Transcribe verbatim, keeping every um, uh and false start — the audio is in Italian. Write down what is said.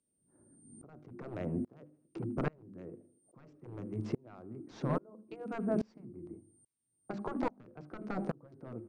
Praticamente chi prende questi medicinali sono irreversibili. Ascoltate, ascoltate questo